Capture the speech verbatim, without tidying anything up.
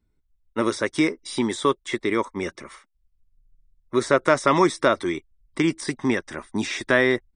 на высоте семисот четырёх метров. Высота самой статуи — тридцать метров, не считая